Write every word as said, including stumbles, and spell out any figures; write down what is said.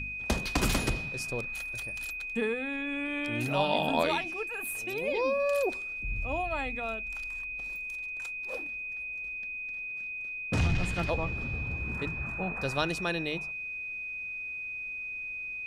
Ist tot. Okay. Schön. No. Oh, wir sind so ein gutes Team. Uh. Oh mein Gott. Macht das grad oh. Bock? Bin. Oh. Das war nicht meine Nate.